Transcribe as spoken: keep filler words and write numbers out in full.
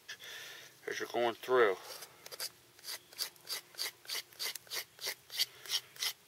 as you're going through.